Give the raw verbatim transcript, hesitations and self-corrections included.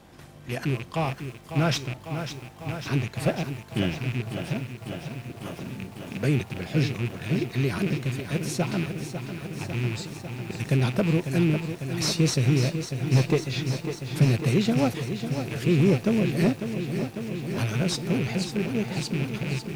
لأن القاء ناشطة عندك كفاءة بينت بالحجة والبرهان اللي عندك كفاءة الساعة. لكن نعتبره أن السياسة هي نتائج، فنتائجها واضحة. أخي هو توا الآن على رأس أول حزب حزب